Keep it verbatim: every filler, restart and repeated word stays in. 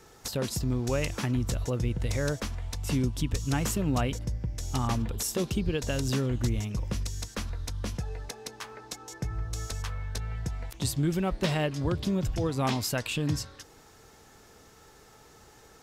starts to move away, I need to elevate the hair to keep it nice and light, um, but still keep it at that zero degree angle. Just moving up the head, working with horizontal sections.